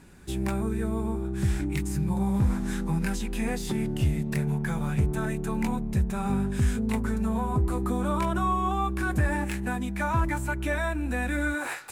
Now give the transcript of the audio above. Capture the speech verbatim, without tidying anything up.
しまうよ。いつも同じ景色でも変わりたいと思ってた。僕の心の奥で何かが叫んでる。